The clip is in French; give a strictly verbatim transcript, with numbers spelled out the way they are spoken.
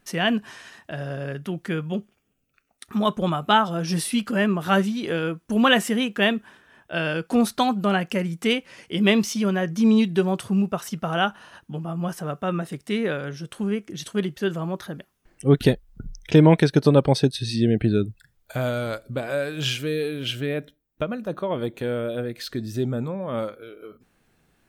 c'est Anne. Euh, donc euh, bon, moi pour ma part, je suis quand même ravi. Euh, pour moi, la série est quand même euh, constante dans la qualité, et même si on a dix minutes de ventre mou par-ci par-là, bon bah moi ça va pas m'affecter. Euh, je trouvais, j'ai trouvé l'épisode vraiment très bien. Ok. Clément, qu'est-ce que t'en as pensé de ce sixième épisode ? euh, Bah je vais, je vais être pas mal d'accord avec euh, avec ce que disait Manon. Euh,